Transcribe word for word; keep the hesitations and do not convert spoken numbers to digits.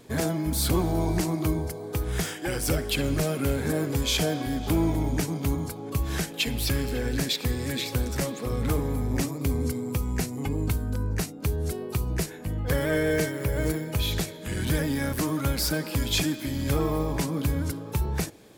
Hem sonu yazak kenara həmişəli bunu kimsə beleş ki eşlə tapar onu. Eşk yüreğe vurarsa keçip yolu